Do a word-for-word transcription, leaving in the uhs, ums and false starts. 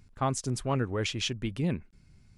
Constance wondered where she should begin.